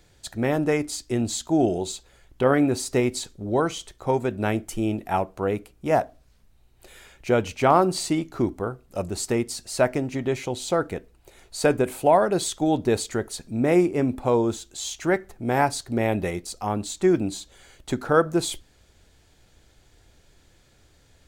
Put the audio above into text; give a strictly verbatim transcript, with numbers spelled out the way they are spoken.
mandates in schools during the state's worst COVID nineteen outbreak yet. Judge John C. Cooper of the state's Second Judicial Circuit said that Florida school districts may impose strict mask mandates on students to curb the spread